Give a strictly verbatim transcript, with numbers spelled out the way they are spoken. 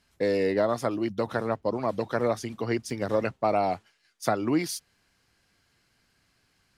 Eh, gana San Luis dos carreras por una, dos carreras, cinco hits sin errores para San Luis.